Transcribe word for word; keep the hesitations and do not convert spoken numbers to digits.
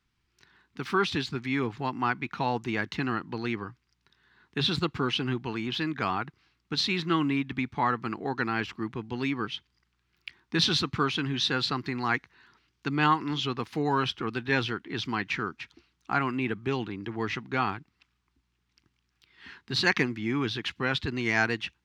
The first is the view of what might be called the itinerant believer. This is the person who believes in God, but sees no need to be part of an organized group of believers. This is the person who says something like, "The mountains or the forest or the desert is my church. I don't need a building to worship God." The second view is expressed in the adage,